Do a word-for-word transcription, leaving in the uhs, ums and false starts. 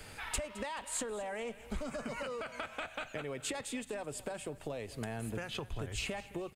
Take that, Sir Larry. Anyway, checks used to have a special place, man. Special the, place. The checkbook